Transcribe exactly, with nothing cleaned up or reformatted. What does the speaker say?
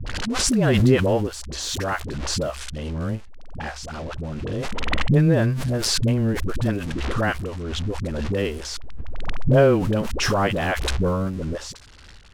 What's the idea of all this distracted stuff, Amory? Asked Alec one day. And then, as Amory pretended to be cramped over his book in a daze, "Oh, don't try to act burned," the mist